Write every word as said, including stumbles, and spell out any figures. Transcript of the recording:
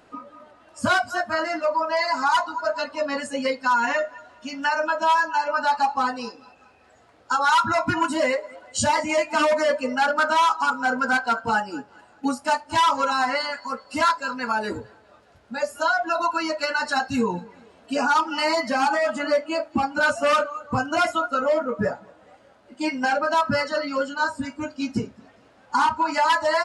सबसे पहले लोगों ने हाथ ऊपर करके मेरे से यही कहा है कि नर्मदा नर्मदा का पानी। अब आप लोग भी मुझे शायद यही कहोगे कि नर्मदा और नर्मदा का पानी, उसका क्या हो रहा है और क्या करने वाले हो। मैं सब लोगों को ये कहना चाहती हूँ कि हमने जालौर जिले के पंद्रह सौ पंद्रह सौ करोड़ रुपया की नर्मदा पेयजल योजना स्वीकृत की थी। आपको याद है